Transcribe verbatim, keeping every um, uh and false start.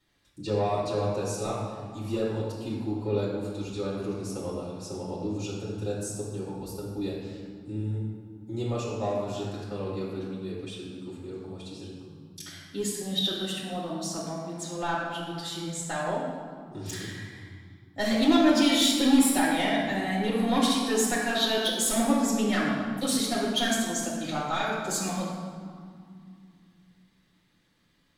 działa, działa Tesla i wiem od kilku kolegów, którzy działają w różnych samochodów, że ten trend stopniowo postępuje. Nie masz obawy, że technologia wyeliminuje pośredników nieruchomości z rynku? Jestem jeszcze dość młodą osobą, więc wolałabym, żeby to się nie stało. Mhm. I mam nadzieję, że się to nie stanie. Nieruchomości to jest taka rzecz, samochody zmieniamy. Dosyć nawet często w ostatnich latach te samochody